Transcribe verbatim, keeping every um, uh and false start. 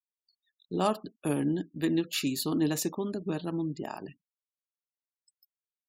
Lord Erne venne ucciso nella seconda guerra mondiale.